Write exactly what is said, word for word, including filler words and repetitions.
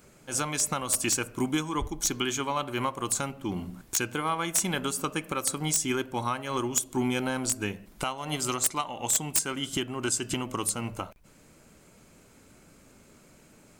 Nezaměstnanosti se v průběhu roku přibližovala dvěma procentům. Přetrvávající nedostatek pracovní síly poháněl růst průměrné mzdy. Ta loni vzrostla o osm celá jedna procenta.